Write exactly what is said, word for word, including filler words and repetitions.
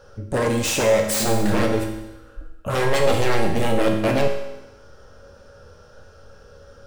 body shots and kind of, I remember hearing it being, I, I don't